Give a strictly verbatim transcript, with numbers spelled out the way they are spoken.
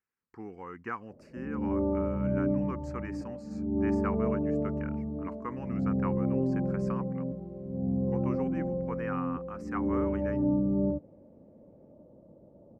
pour garantir euh, la non-obsolescence des serveurs et du stockage. Alors comment nous intervenons? C'est très simple. Quand aujourd'hui vous prenez un, un serveur, il a une